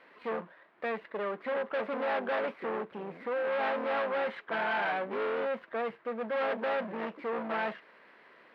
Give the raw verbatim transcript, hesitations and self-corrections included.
Taiskrauciukas negarsūtį, sulanė vašką, viskas tik duoda bičių maž.